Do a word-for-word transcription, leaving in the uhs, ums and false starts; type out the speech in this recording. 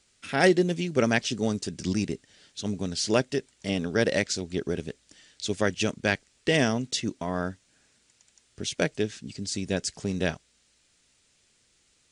hide it in the view, but I'm actually going to delete it. So I'm going to select it, and red X will get rid of it. So if I jump back down to our perspective, you can see that's cleaned out.